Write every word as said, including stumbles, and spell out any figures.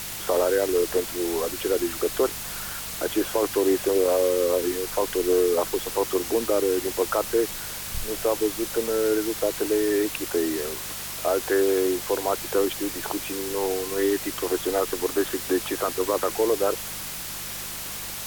salarial pentru aducerea de jucători. Acest factor este un factor, a fost un factor bun, dar din păcate nu s-a văzut în rezultatele echipei. Alte informații care știu, discuții, nu, nu e etic profesional să vorbesc de ce s-a întâmplat acolo, dar